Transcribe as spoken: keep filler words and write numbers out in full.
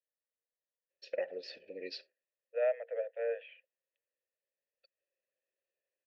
صراحة لسه في باريس. لا ما تابعتهاش.